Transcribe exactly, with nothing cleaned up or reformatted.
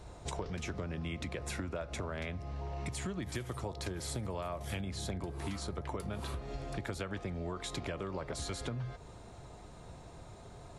equipment you're going to need to get through that terrain. It's really difficult to single out any single piece of equipment because everything works together like a system.